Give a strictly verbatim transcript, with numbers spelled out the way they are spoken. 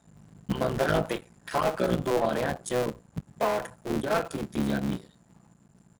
ਮੰਦਰਾਂ ਤੇ ਠਾਕਰ ਦੁਆਰਿਆਂ 'ਚ ਪਾਠ ਪੂਜਾ ਕੀਤੀ ਜਾਂਦੀ ਹੈ।